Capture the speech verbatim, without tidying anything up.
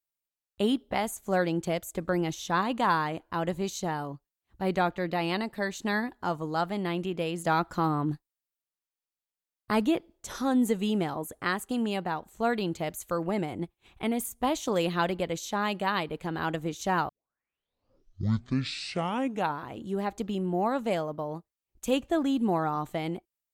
Eight Best Flirting Tips to Bring a Shy Guy Out of His Shell by Doctor Diana Kirshner of love in ninety days dot com. I get tons of emails asking me about flirting tips for women, and especially how to get a shy guy to come out of his shell. With a shy guy, you have to be more available, take the lead more often,